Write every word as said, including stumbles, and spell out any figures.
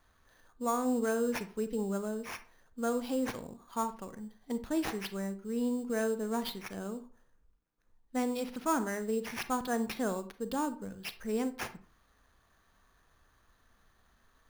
Long rows of weeping willows, low hazel, hawthorn, and places where green grow the rushes, oh. Then if the farmer leaves a spot untilled, the dog rose preempts them.